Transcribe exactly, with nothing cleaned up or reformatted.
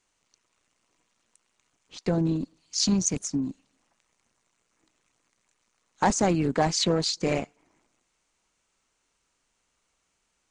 人に親切に。朝夕合唱して